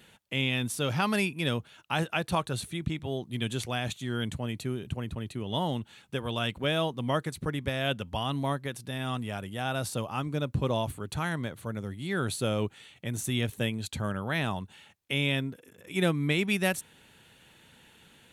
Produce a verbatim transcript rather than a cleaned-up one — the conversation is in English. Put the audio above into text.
And so how many, you know, I, I talked to a few people, you know, just last year in twenty twenty-two alone that were like, well, the market's pretty bad. The bond market's down, yada, yada. So I'm going to put off retirement for another year or so and see if things turn around. And, you know, maybe that's